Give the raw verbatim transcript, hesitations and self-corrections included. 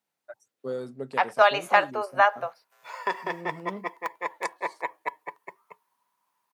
Puedes bloquear actualizar tus datos. Ajá. Uh-huh.